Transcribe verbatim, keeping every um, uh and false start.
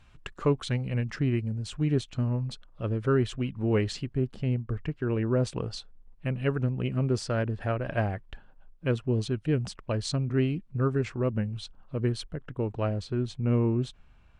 coaxing and entreating in the sweetest tones of a very sweet voice, he became particularly restless, and evidently undecided how to act, as was evinced by sundry nervous rubbings of his spectacle glasses, nose,